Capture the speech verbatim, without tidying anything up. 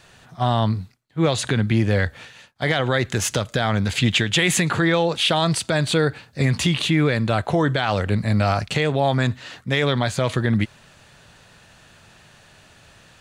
Um, who else is going to be there? I got to write this stuff down in the future. Jason Creel, Sean Spencer, and T Q, and uh, Corey Ballard, and, and uh, Caleb Wallman, Naylor, myself are going to be